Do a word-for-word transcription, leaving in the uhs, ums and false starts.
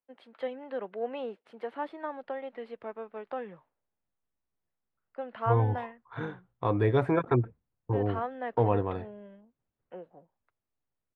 진짜 힘들어. 몸이 진짜 사시나무 떨리듯이 발발발 떨려. 그럼 어, 다음날, 응. 아, 내가 생각한, 근데 어, 다음날 어, 말해, 말해. 근육통 오고.